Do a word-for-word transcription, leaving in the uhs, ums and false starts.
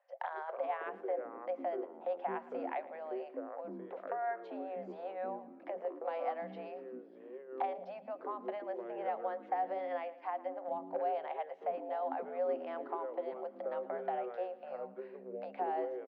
Um, they asked if, they said, hey Cassie, I really would prefer to use you because of my energy. And do you feel confident listening at one seven? And I just had to walk away and I had to say, no, I really am confident with the number that I gave you because